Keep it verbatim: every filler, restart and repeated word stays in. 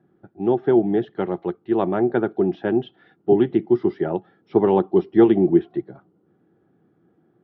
no feu més que reflectir la manca de consens polític-social sobre la qüestió lingüística.